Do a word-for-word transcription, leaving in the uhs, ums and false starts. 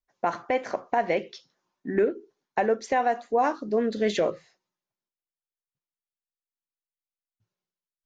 par Petr Pavěť le à l'observatoire d'Ondřejov.